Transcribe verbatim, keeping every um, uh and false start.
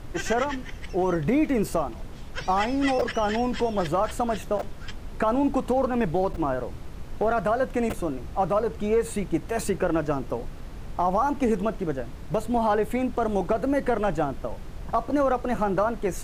शर्म और ढीठ इंसान आइन और कानून को मजाक समझता हो, कानून को तोड़ने में बहुत माहिर हो और अदालत की नहीं सुननी, अदालत की ऐसी की तैसी करना जानता हो, आवाम की खिदमत की बजाय बस मुखालिफिन पर मुकदमे करना जानता हो, अपने और अपने ख़ानदान के